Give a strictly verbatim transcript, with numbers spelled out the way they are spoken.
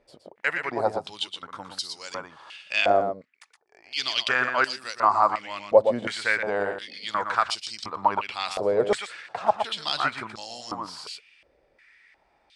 everybody has a budget when it comes to a wedding. Um, you know, again, I regret not having one. What you just said there, you know, capture people that might have passed away, or just capture magical moments.